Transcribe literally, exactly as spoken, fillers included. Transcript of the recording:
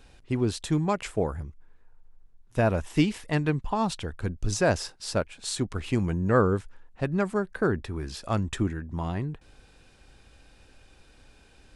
he was too much for him. That a thief and impostor could possess such superhuman nerve had never occurred to his untutored mind.